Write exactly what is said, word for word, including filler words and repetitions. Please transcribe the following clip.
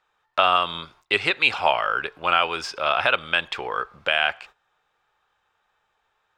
Um, it hit me hard when I was, uh, I had a mentor back